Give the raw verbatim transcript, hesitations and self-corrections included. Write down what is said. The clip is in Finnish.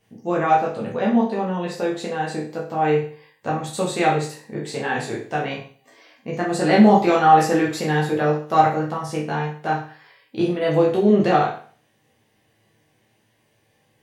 voidaan ajatella, että on niin emotionaalista yksinäisyyttä tai tämmöistä sosiaalista yksinäisyyttä, niin, niin tämmöisellä emotionaalisella yksinäisyydellä tarkoitetaan sitä, että ihminen voi tuntea